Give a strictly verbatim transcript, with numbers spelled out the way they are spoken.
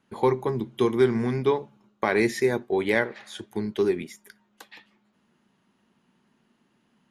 El mejor conductor del mundo parece apoyar su punto de vista.